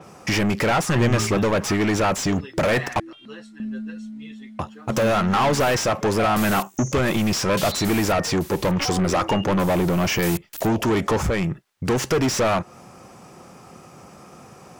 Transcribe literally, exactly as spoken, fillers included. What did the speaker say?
Čiže my krásne vieme sledovať civilizáciu pred a A teda naozaj sa pozeráme na úplne iný svet a civilizáciu po tom, čo sme zakomponovali do našej kultúry kofeín. Dovtedy sa